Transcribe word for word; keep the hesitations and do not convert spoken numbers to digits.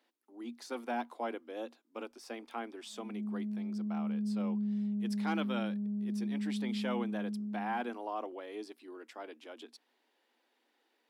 reeks of that quite a bit, but at the same time, there's so many great things about it. So it's kind of a, it's an interesting show in that it's bad in a lot of ways if you were to try to judge it.